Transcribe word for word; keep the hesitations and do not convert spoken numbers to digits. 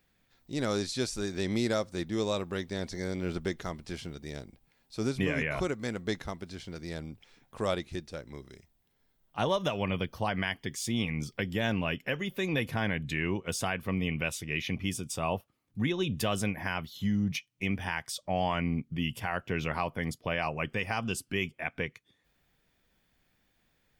you know, it's just they, they meet up, they do a lot of breakdancing, and then there's a big competition at the end. So this movie yeah, yeah. could have been a big competition at the end, Karate Kid type movie. I love that one of the climactic scenes, again, like everything they kind of do, aside from the investigation piece itself, really doesn't have huge impacts on the characters or how things play out. Like they have this big epic